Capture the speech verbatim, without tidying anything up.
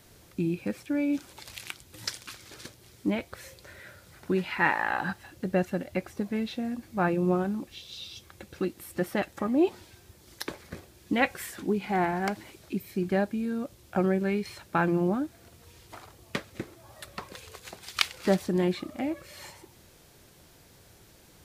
e-history. Next, we have The Best of the X Division, Volume one, which completes the set for me. Next, we have E C W Unreleased, Volume one. Destination X,